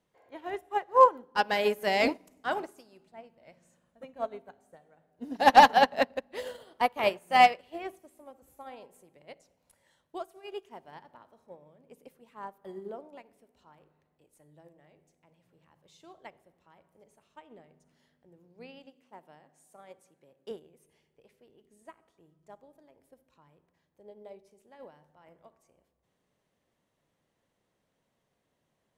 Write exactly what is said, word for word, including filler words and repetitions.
Yeah, hose pipe horn. Amazing. I want to see you play this. I think I'll leave that to Sarah. Okay, so here's for some of the sciencey bit. What's really clever about the horn is if we have a long length of pipe, it's a low note, and if we have a short length of pipe, then it's a high note. And the really clever sciencey bit is that if we exactly double the length of pipe, then a note is lower by an octave.